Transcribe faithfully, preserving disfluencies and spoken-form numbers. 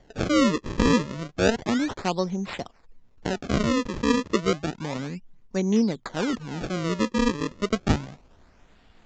and his trouble himself. But when he went to bed that morning, when Nina told him he needed music for the fire,